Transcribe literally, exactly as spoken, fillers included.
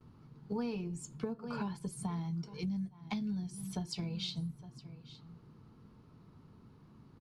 Waves broke across the sand in an endless susurration.